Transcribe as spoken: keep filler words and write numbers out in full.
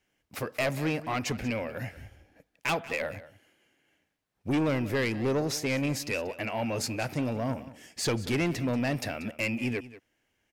for every entrepreneur out there, we learn very little standing still and almost nothing alone. So get into momentum and either